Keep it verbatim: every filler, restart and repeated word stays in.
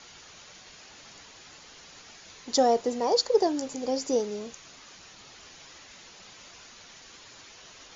Джой, а ты знаешь, когда у меня день рождения?